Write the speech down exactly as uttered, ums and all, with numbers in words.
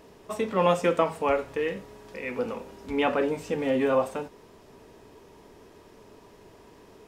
Sí, pero no ha sido tan fuerte. Eh, bueno, mi apariencia me ayuda bastante.